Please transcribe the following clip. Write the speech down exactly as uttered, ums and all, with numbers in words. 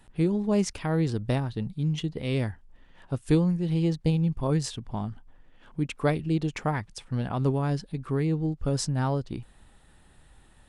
He always carries about an injured air, a feeling that he has been imposed upon, which greatly detracts from an otherwise agreeable personality.